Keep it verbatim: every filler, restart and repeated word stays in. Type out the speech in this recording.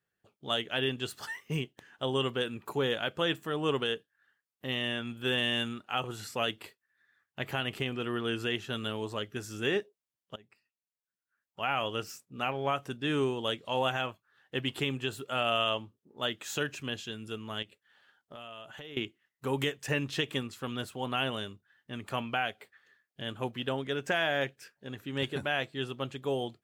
Like, I didn't just play a little bit and quit. I played for a little bit, and then I was just like, I kind of came to the realization and was like, this is it? Like, wow, that's not a lot to do. Like, all I have, it became just, um, like, search missions and, like, uh, hey, go get ten chickens from this one island and come back and hope you don't get attacked. And if you make it back, here's a bunch of gold.